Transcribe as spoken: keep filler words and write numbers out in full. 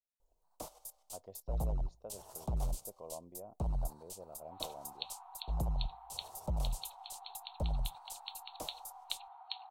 Aquesta és la llista dels presidents de Colòmbia i també de la Gran Colòmbia.